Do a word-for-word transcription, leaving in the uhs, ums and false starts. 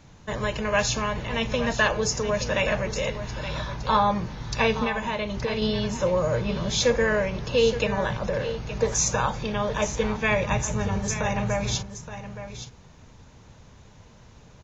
like in a restaurant, and I think that that was the worst that I ever did. Um, I've never had any goodies or, you know, sugar and cake and all that other good stuff. You know, I've been very excellent on this side. I'm very, on this side. I'm very.